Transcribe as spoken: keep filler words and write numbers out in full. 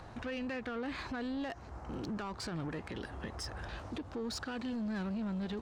Trained ആയിട്ടുള്ള നല്ല ഡോഗ്സാണ് ഇവിടെയൊക്കെ ഉള്ളത് പെറ്റ്സ്. ഒരു പോസ്റ്റ് കാർഡിൽ നിന്ന് ഇറങ്ങി വന്നൊരു